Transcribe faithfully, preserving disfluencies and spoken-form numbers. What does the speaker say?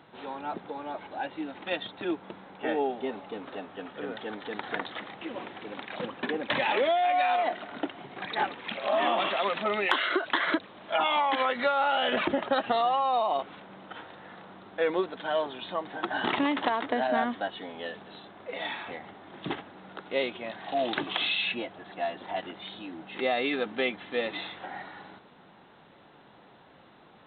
Going up, going up. I see the fish too. Okay, oh. Get him, get him, get him, get him, get him, get him, get him, get him, get him, get him, get him. Got him. I got him. I got him. Oh, I'm gonna put him in. Oh my God. Oh. Hey, move the pedals or something. Can I stop this that, now? That's the best you're gonna get it. Just yeah. Here. Yeah, you can. Holy shit, this guy's head is huge. Yeah, he's a big fish.